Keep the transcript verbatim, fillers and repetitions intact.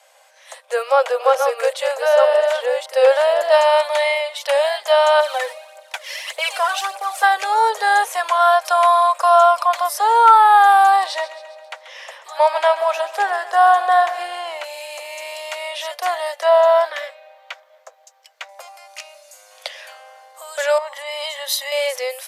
Demande-moi ce que tu veux, je te le donnerai, je te le donnerai. Et quand je pense à nous deux, c'est moi ton corps quand on sera âgé. Moi mon amour, je te le donne à vie, je te le donnerai. Aujourd'hui je suis une